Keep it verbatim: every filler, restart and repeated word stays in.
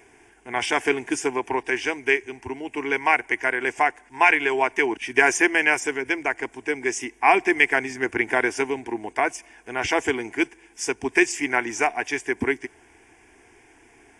în așa fel încât să vă protejăm de împrumuturile mari pe care le fac marile O A T-uri și de asemenea să vedem dacă putem găsi alte mecanisme prin care să vă împrumutați, în așa fel încât să puteți finaliza aceste proiecte.